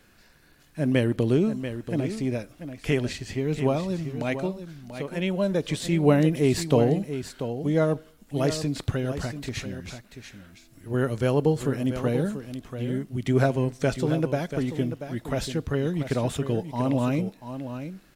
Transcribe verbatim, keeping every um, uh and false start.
And Mary Ballou, and, Mary Ballou, and I see that Kalish is here as Kalish well, and Michael. Well, and Michael. So anyone that you so see wearing a stole, a stole, we are we licensed are prayer licensed practitioners. Prayer practitioners. We're available for, We're any, available prayer. for any prayer. You, we do have a vessel in the back where you can request your prayer. You could also go online. online.